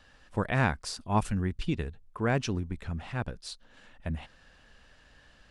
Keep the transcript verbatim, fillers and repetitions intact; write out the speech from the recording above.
For acts, often repeated, gradually become habits, and